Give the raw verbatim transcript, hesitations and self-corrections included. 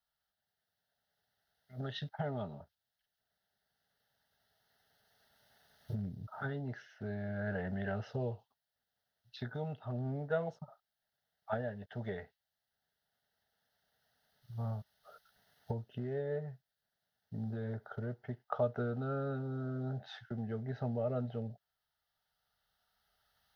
그러면 십팔만 원. 음, 하이닉스 램이라서 지금 당장 사... 아니 아니 두 개. 아, 거기에 이제 그래픽 카드는 지금 여기서 말한 정도